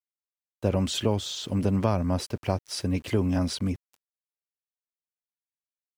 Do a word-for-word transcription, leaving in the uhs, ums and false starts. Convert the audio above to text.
där de slåss om den varmaste platsen i klungans mitt.